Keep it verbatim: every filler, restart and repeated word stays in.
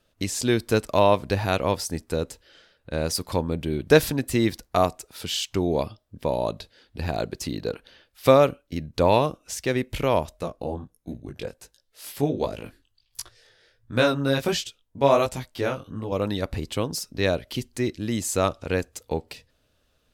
I slutet av det här avsnittet eh, så kommer du definitivt att förstå vad det här betyder. För idag ska vi prata om ordet får. Men eh, först bara tacka några nya patrons. Det är Kitty, Lisa, Rätt och